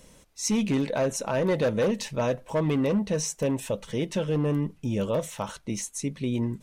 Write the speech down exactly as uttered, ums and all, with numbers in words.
Sie gilt als eine der weltweit prominentesten Vertreterinnen ihrer Fachdisziplin.